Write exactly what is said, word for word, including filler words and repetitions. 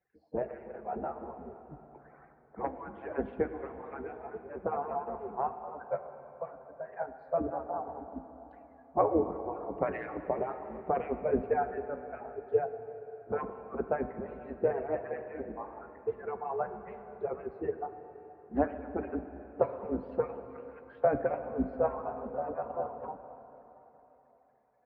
네, 맞나? Kamuca Shivarmana Salam Aurma Paraparam Parapasyanitapraja Namurta Krita Bhaktiramalangi Javasya Nayaprittam Sakam Sadhanam